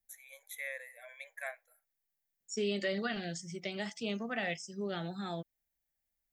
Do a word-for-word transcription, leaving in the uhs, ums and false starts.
Sí, bien chévere, a mí me encanta. Sí, entonces bueno, no sé si tengas tiempo para ver si jugamos ahora.